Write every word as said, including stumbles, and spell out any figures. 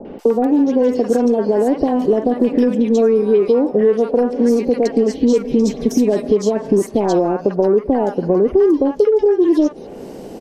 Uważam, że to jest ogromna zaleta dla takich ludzi w moim wieku, że po prostu nie czekać na śmierć i nie wstrzymywać się właśnie ciała, to boli ta, to boli ten, to